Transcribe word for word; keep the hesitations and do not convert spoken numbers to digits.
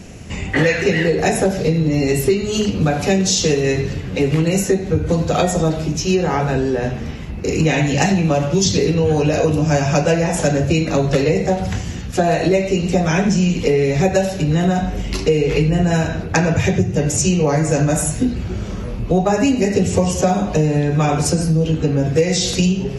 لكن للأسف إن سني ما كانش مناسب، كنت أصغر كتير على ال يعني أهلي ما رضوش لأنه لقوا إنه هضيع سنتين أو ثلاثة، فلكن كان عندي هدف إن أنا إن أنا أنا بحب التمثيل وعايزة أمثل. وبعدين جت الفرصة مع الأستاذ نور الدمرداش في